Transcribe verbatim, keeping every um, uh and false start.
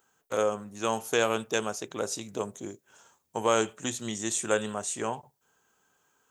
euh, disons, faire un thème assez classique. Donc, euh, on va plus miser sur l'animation.